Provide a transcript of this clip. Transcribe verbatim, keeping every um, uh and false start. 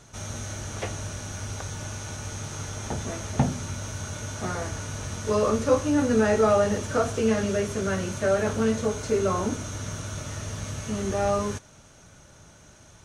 Alright. Well, I'm talking on the mobile and it's costing only Lisa money, so I don't want to talk too long. And I'll